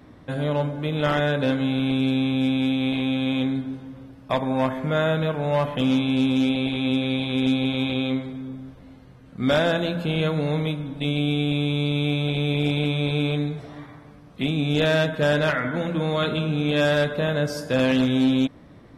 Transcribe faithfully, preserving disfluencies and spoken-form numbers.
رب العالمين الرحمن الرحيم مالك يوم الدين إياك نعبد وإياك نستعين